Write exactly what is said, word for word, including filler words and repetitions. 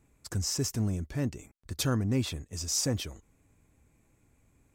consistently impending, determination is essential.